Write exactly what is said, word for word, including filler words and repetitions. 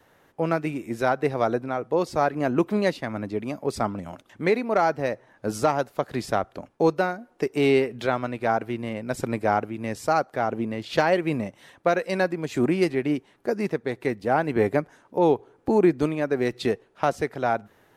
ਉਹਨਾਂ ਦੀ ਇਜਾਜ਼ਤ ਦੇ ਹਵਾਲੇ ਦੇ ਨਾਲ ਬਹੁਤ ਸਾਰੀਆਂ ਲੁਕਵੀਆਂ ਸ਼ੈਵਾਂ ਨੇ ਜਿਹੜੀਆਂ ਉਹ ਸਾਹਮਣੇ ਆਉਣ। ਮੇਰੀ ਮੁਰਾਦ ਹੈ ਜ਼ਾਹਿਦ ਫਖਰੀ ਸਾਹਿਬ ਤੋਂ। ਉੱਦਾਂ ਤਾਂ ਇਹ ਡਰਾਮਾ ਨਿਗਾਰ ਵੀ ਨੇ, ਨਸਰ ਨਿਗਾਰ ਵੀ ਨੇ, ਸਾਹਤਕਾਰ ਵੀ ਨੇ, ਸ਼ਾਇਰ ਵੀ ਨੇ, ਪਰ ਇਹਨਾਂ ਦੀ ਮਸ਼ਹੂਰੀ ਹੈ ਜਿਹੜੀ ਕਦੀ ਤੇ ਪੇਕੇ ਜਾ ਨਹੀਂ ਬੇਗਮ, ਉਹ ਪੂਰੀ ਦੁਨੀਆ ਦੇ ਵਿੱਚ ਹਾਸੇ ਖਿਲਾਰ